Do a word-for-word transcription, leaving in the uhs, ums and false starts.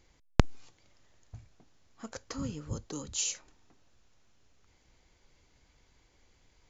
а кто его дочь